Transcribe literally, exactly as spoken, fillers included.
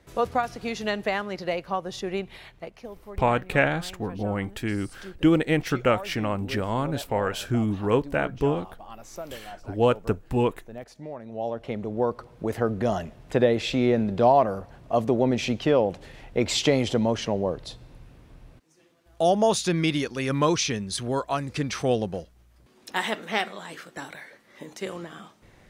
Both prosecution and family today call the shooting that killed podcast. We're going to do an introduction on John as far as who wrote that book, what the book. The next morning, Waller came to work with her gun. Today, she and the daughter of the woman she killed exchanged emotional words. Almost immediately, emotions were uncontrollable. I haven't had a life without her until now.